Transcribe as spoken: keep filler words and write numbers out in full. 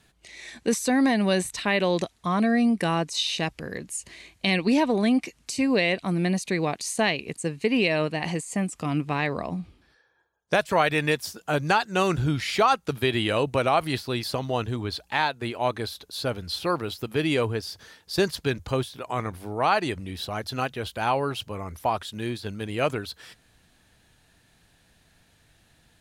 The sermon was titled Honoring God's Shepherds, and we have a link to it on the Ministry Watch site. It's a video that has since gone viral. That's right, and it's uh, not known who shot the video, but obviously someone who was at the August seventh service. The video has since been posted on a variety of news sites, not just ours, but on Fox News and many others.